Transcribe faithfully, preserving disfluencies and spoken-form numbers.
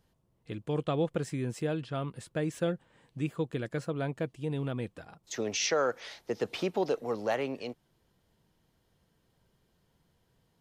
El portavoz presidencial Sean Spicer dijo que la Casa Blanca tiene una meta: to ensure that the people that we're letting in